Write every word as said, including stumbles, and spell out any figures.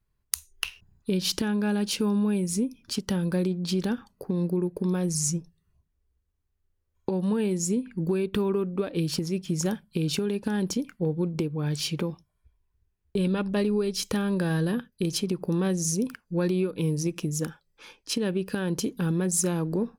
Ekitangaala ky'omwezi kitangalijjira kungulu ku mazzi. Omwezi gwetooloddwa ekizikiza ekyoleka nti obudde bwa kiro. Emabbali w'ekitangaala ekiri ku mazzi waliyo enzikiza. Kirabika nti amazzi ago